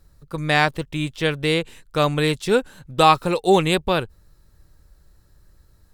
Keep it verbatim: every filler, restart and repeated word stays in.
इक math teacher दे कमरे च दाखल होने पर